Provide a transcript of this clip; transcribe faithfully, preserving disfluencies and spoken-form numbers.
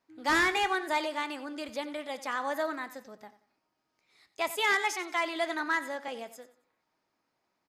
गाणे बंद झाले, गाणे उंदीर जनरेटरच्या आवाजावर नाचत होता. त्या सिंहाला शंका आली, लग्न माझं काय ह्याचं?